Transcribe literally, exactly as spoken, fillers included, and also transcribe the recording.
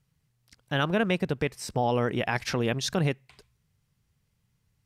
And I'm going to make it a bit smaller. Yeah, actually, I'm just going to hit